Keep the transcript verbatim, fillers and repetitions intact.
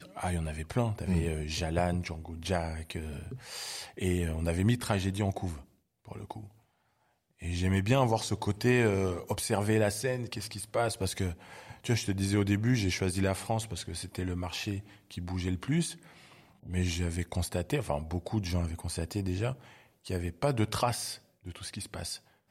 Ah, il y en avait plein. T'avais mmh. euh, Jalan, Django Jack, euh, et euh, on avait mis Tragédie en couve, pour le coup. Et j'aimais bien avoir ce côté, euh, observer la scène, qu'est-ce qui se passe, parce que, tu vois, je te disais au début, j'ai choisi la France parce que c'était le marché qui bougeait le plus, mais j'avais constaté, enfin, beaucoup de gens avaient constaté déjà, qu'il n'y avait pas de traces de tout ce qui se passe.